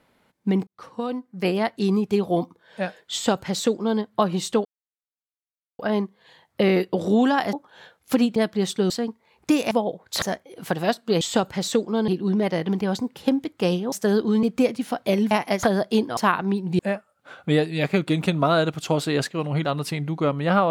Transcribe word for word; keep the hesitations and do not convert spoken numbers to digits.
men kun være inde i det rum, ja. Så personerne og historien øh, ruller af, fordi der bliver slået sig. Det er hvor, altså, for det første bliver så personerne helt udmattet af det, men det er også en kæmpe gave sted, uden det der de for alvor altså træder ind og tager min virkelighed. Ja. Jeg, jeg kan jo genkende meget af det, på trods af, at jeg skriver nogle helt andre ting, end du gør, men jeg har